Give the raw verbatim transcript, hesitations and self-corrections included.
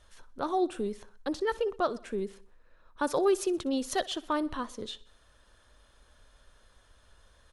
the whole truth, and nothing but the truth, has always seemed to me such a fine passage.